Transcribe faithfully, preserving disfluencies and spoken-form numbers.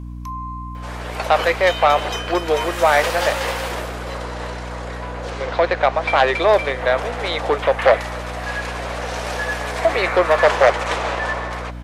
ทำได้แค่ความวุ่นวงวุ่นวายเท่านั้นแหละเหมือนเขาจะกลับมาขายอีกรอบหนึ่งนะไม่มีคนสปอร์ตก็มีคนมาสปอร์ต